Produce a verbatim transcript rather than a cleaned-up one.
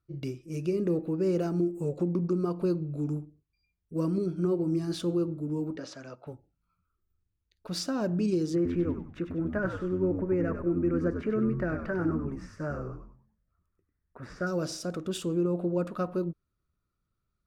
de egenda okubeeramu okudduduma kw'eggulu wamu n'obumyanso bw'eggulu obutasalako. Ku ssaawa bbiri ez'ekiro kikunta asuubirwa okubeera ku mbiro za kilomita ataano buli ssaawa. Ku ssaawa ssatu tusuubira okubwatuka kw'eggulu